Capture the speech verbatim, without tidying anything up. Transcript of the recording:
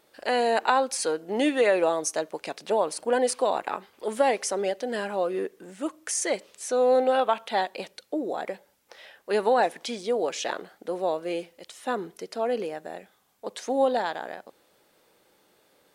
Eh, alltså, nu är jag ju då anställd på Katedralskolan i Skara. Och verksamheten här har ju vuxit. Så nu har jag varit här ett år. Och jag var här för tio år sedan. Då var vi ett femtiotal elever och två lärare.